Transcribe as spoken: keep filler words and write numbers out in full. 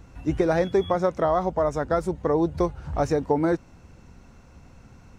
y que la gente hoy pasa trabajo para sacar sus productos hacia el comercio.